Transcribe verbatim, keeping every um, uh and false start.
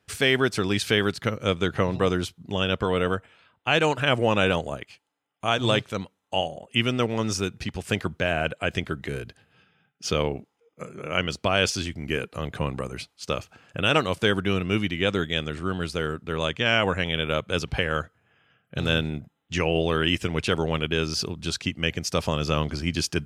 favorites or least favorites of their Coen Brothers lineup or whatever. I don't have one I don't like. I mm-hmm. like them all. Even the ones that people think are bad, I think are good. So uh, I'm as biased as you can get on Coen Brothers stuff. And I don't know if they're ever doing a movie together again. There's rumors they're they're like, yeah, we're hanging it up as a pair. And then Joel or Ethan, whichever one it is, will just keep making stuff on his own because he just did